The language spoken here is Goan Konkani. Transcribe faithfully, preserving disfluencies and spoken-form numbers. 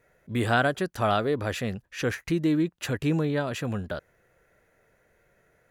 बिहाराचे थळावे भाशेंत षष्ठी देवीक छठी मैया अशें म्हण्टात.